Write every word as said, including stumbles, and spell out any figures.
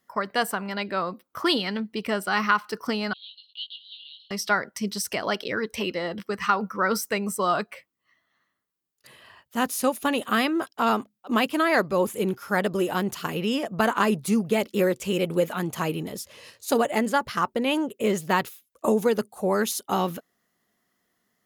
record this, I'm gonna go clean because I have to clean. I start to just get like irritated with how gross things look. That's so funny. I'm, um, Mike and I are both incredibly untidy, but I do get irritated with untidiness. So what ends up happening is that f- over the course of